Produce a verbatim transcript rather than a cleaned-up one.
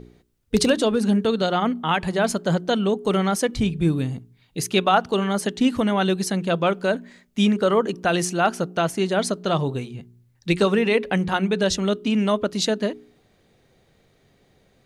पिछले चौबीस घंटों के दौरान आठ हज़ार सतहत्तर लोग कोरोना से ठीक भी हुए हैं। इसके बाद कोरोना से ठीक होने वालों की संख्या बढ़कर तीन करोड़ इकतालीस लाख सत्तासी हज़ार सत्रह हो गई है। रिकवरी रेट अंठानवे दशमलव तीन नौ प्रतिशत है।